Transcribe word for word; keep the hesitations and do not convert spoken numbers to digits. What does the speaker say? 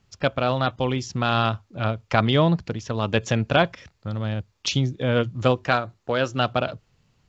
paralelná polis má uh, kamión, ktorý sa volá Decentrak. To je čín, uh, veľká pojazdná para,